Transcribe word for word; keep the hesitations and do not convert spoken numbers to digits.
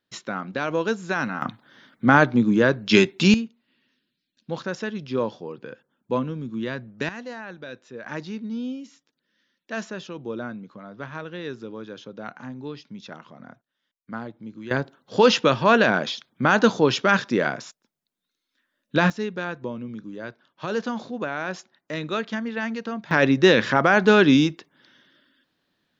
نیستم، در واقع زنم. مرد میگوید جدی؟ مختصری جا خورده. بانو میگوید بله البته، عجیب نیست؟ دستش را بلند میکند و حلقه ازدواجش را در انگشت میچرخاند. مرد میگوید خوش به حالش، مرد خوشبختی است. لحظه بعد بانو میگوید حالتان خوب است؟ انگار کمی رنگتان پریده، خبر دارید؟